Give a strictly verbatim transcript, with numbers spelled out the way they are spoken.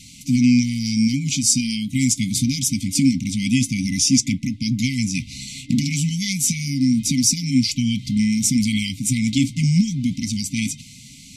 научится украинское государство эффективно противодействовать российской пропаганде. И подразумевается тем самым, что вот, на самом деле официальный Киев и мог бы противостоять